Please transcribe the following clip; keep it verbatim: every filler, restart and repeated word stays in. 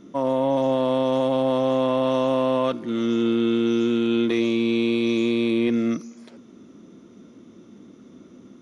الضالين